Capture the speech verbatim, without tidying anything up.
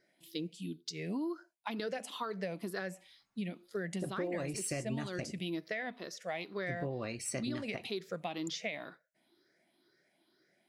think you do. I know that's hard though, because as you know, for designers, it's similar nothing. to being a therapist, right? Where we only nothing. get paid for butt and chair.